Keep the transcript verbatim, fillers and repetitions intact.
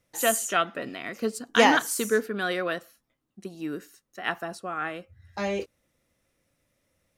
just jump in there because yes. I'm not super familiar with the youth, the F S Y. I